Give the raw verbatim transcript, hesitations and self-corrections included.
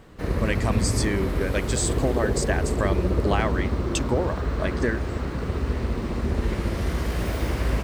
when it comes to like just cold hard stats from Lowry to Goron. Like they're